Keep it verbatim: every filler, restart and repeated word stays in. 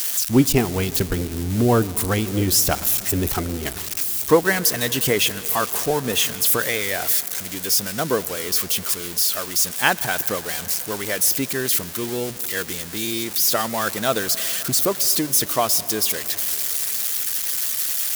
We can't wait to bring you more great new stuff in the coming year. Programs and education are core missions for A A F. We do this in a number of ways, which includes our recent AdPath programs, where we had speakers from Google, Airbnb, StarMark, and others who spoke to students across the district.